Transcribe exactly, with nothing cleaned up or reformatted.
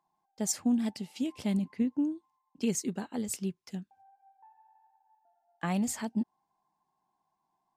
Das Huhn hatte vier kleine Küken, die es über alles liebte. Eines hatten